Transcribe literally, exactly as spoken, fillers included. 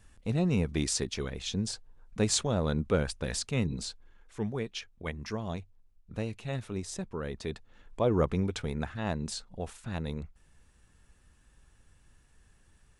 In any of these situations, they swell and burst their skins, from which, when dry, they are carefully separated by rubbing between the hands or fanning.